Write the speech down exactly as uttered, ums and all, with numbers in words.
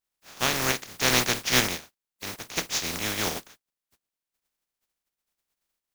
Heinrich Denninger Junior in Poughkeepsie, New York.